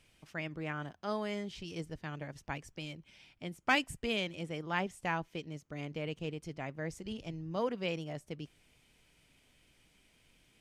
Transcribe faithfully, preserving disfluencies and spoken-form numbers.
friend Brianna Owens. She is the founder of Spike Spin. And Spike Spin is a lifestyle fitness brand dedicated to diversity and motivating us to be